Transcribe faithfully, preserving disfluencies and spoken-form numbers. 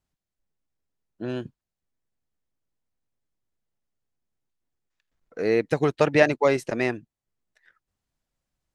امم. إيه، بتاكل الطرب يعني كويس، تمام.